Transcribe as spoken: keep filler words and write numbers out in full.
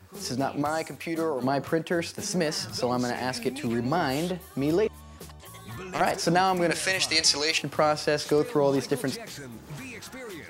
This is not my computer or my printer, it's the Smith's, so I'm going to ask it to remind me later. All right, so now I'm going to finish the installation process, go through all these different...